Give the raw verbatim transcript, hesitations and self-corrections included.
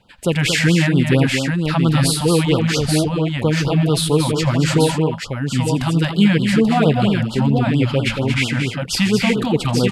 在这十年里边，他们的所有演出，关于他们的所有传说，以及他们在音乐之外的很多努力和尝试，其实都构成了